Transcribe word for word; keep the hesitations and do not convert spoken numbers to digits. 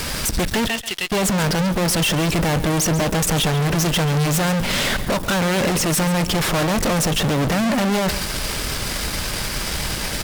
سپهر از تعدادی از مردان بازداشت شده‌ای که در دو روز بعد از تجمع روز جهانی زن با قرار التزام و کفالت آزاد شده بودند، علی